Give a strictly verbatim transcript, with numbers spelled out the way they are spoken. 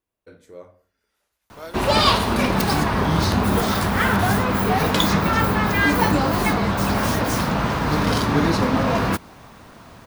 Tu vois.